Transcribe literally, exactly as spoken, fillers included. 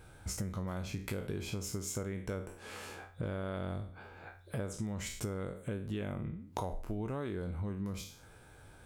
Aztán a másik kérdés az, hogy szerinted ez most egy ilyen kapóra jön, hogy most